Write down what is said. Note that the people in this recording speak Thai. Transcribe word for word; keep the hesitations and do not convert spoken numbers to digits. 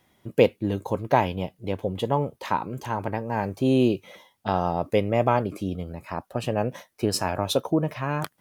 เป็ดหรือขนไก่เนี่ยเดี๋ยวผมจะต้องถามทางพนักงานที่เอ่อเป็นแม่บ้านอีกทีหนึ่งนะครับเพราะฉะนั้นถือสายรอสักครู่นะครับ